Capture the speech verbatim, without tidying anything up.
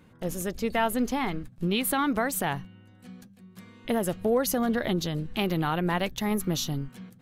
This is a two thousand ten Nissan Versa. It has a four-cylinder engine and an automatic transmission.